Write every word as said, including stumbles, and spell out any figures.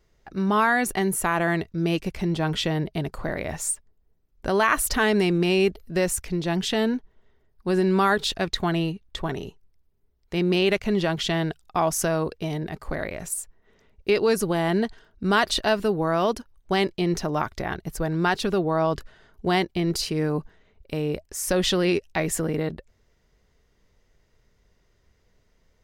Mars and Saturn make a conjunction in Aquarius. The last time they made this conjunction was in March of twenty twenty. They made a conjunction also in Aquarius. It was when much of the world went into lockdown. It's when much of the world went into a socially isolated.